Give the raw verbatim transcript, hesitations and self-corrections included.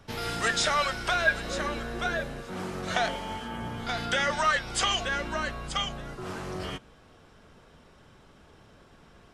Rich Homie, baby. Rich Homie, baby. That right, too. That right, too.